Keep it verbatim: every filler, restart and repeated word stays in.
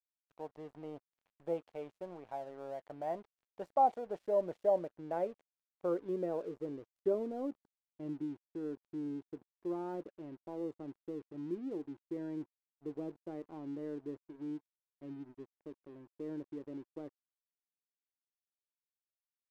Disney Vacation, we highly recommend. The sponsor of the show, Michelle McKnight, her email is in the show notes, and be sure to subscribe and follow us on social media. We'll be sharing the website on there this week, and you can just click the link there, and if you have any questions,